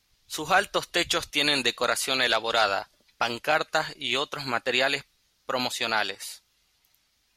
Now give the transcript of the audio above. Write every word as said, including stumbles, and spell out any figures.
Sus altos techos tienen decoración elaborada, pancartas y otros materiales promocionales.